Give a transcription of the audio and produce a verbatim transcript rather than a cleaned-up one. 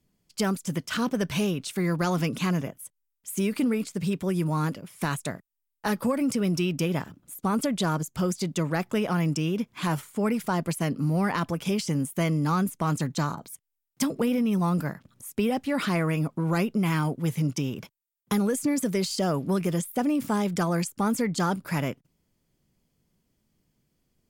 jumps to the top of the page for your relevant candidates, so you can reach the people you want faster. According to Indeed data, sponsored jobs posted directly on Indeed have forty-five percent more applications than non-sponsored jobs. Don't wait any longer. Speed up your hiring right now with Indeed. And listeners of this show will get a seventy-five dollars sponsored job credit